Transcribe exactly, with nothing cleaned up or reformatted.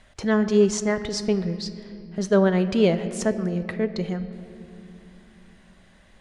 Thénardier snapped his fingers, as though an idea had suddenly occurred to him.